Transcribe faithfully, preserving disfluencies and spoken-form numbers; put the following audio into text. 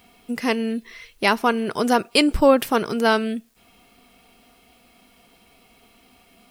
und können ja von unserem Input, von unserem